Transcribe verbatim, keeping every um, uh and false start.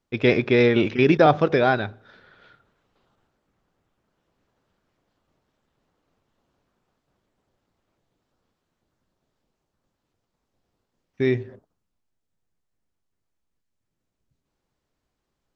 Y que, y que el que grita más fuerte gana. Sí.